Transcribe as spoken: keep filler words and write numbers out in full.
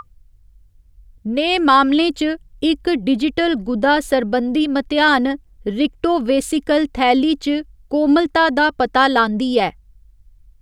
नेह् मामलें च, इक डिजिटल गुदा सरबंधी मतेआन रिक्टोवेसिकल थैली च कोमलता दा पता लांदी ऐ।